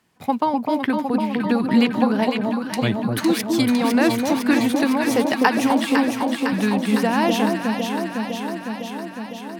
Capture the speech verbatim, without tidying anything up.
Prend pas en compte le produit, le les progrès, les progrès, Oui. tout ce qui est mis en œuvre pour que justement cette adjonction de d'usage